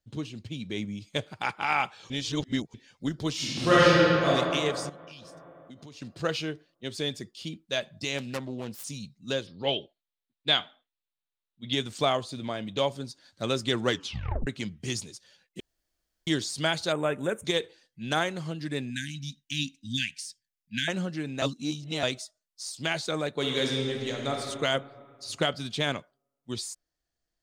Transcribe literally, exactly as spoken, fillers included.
Pushing P, baby. This show, we, we pushing pressure on the A F C East. We pushing pressure, you know what I'm saying, to keep that damn number one seed. Let's roll. Now, we gave the flowers to the Miami Dolphins. Now let's get right to freaking business. Here, smash that like. Let's get nine hundred ninety-eight likes. nine hundred ninety-eight likes. Smash that like while you guys are in here. If you have not subscribed, subscribe to the channel. We're